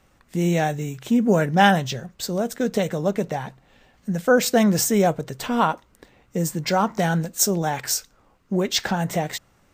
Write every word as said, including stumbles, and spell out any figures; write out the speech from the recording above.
the, uh, the keyboard manager. So let's go take a look at that. And the first thing to see up at the top is the drop down that selects which context